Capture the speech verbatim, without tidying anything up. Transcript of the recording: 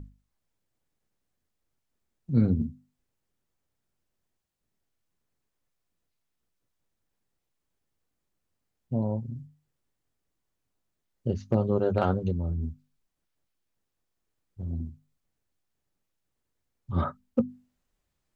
음, 어, 에스파 노래를 아는 게 많이, 음, 아,